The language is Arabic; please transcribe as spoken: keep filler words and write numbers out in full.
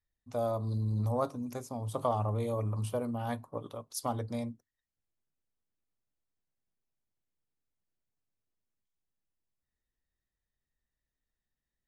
انت من هواة ان انت تسمع موسيقى عربية، ولا مش فارق معاك، ولا بتسمع الاتنين؟